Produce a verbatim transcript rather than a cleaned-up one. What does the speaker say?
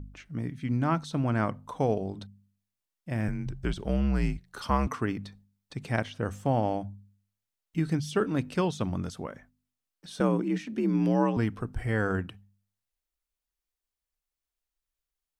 I mean, if you knock someone out cold and there's only concrete to catch their fall, you can certainly kill someone this way. So you should be morally prepared